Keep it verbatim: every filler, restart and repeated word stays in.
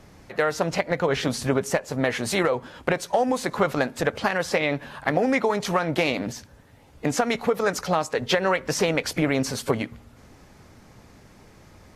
There are some technical issues to do with sets of measure zero, but it's almost equivalent to the planner saying, I'm only going to run games in some equivalence class that generate the same experiences for you.